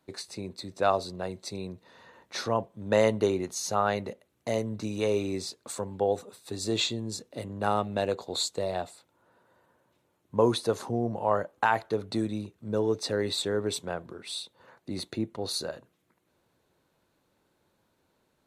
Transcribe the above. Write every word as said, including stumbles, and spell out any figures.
sixteenth, two thousand nineteen, Trump mandated signed N D As from both physicians and non-medical staff, most of whom are active duty military service members, these people said.